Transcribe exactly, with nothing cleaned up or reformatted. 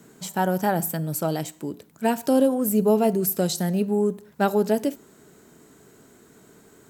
فراتر از سن و سالش بود. رفتار او زیبا و دوست داشتنی بود و قدرت